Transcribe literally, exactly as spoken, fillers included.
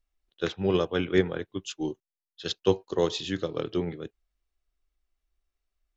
kuidas mullapall võimalikult suur, sest Doc Roosi sügavale tungivad